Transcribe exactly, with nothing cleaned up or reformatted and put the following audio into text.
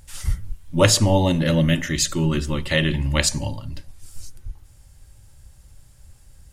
Westmoreland Elementary School is located in Westmoreland.